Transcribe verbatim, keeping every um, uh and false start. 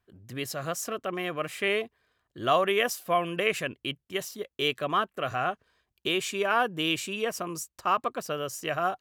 द्विसहस्रतमे वर्षे Laureus foundation इत्यस्य एकमात्रः एशियादेशीयसंस्थापकसदस्यः